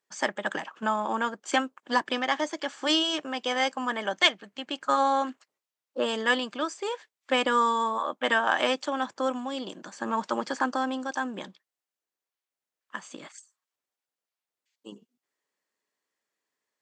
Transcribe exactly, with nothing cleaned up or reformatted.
Ser, pero claro, no, uno siem las primeras veces que fui me quedé como en el hotel, el típico, el all inclusive, pero pero he hecho unos tours muy lindos. O sea, me gustó mucho Santo Domingo también. Así es. Sí.